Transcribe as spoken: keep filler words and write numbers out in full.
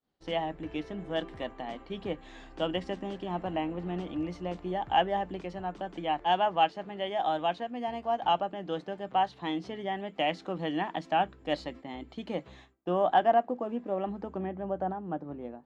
से यह application work करता है। ठीक है, तो आप देख सकते हैं कि यहाँ पर लैंग्वेज मैंने इंग्लिश सेलेक्ट किया। अब यह एप्लीकेशन आपका तैयार। अब आप व्हाट्सएप में जाइए और व्हाट्सएप में जाने के बाद आप अपने दोस्तों के पास फैंसी डिजाइन में टेक्स्ट को भेजना स्टार्ट कर सकते हैं। ठीक है, तो अगर आपको कोई भी प्रॉब्लम हो तो कमेंट में बताना मत भूलिएगा।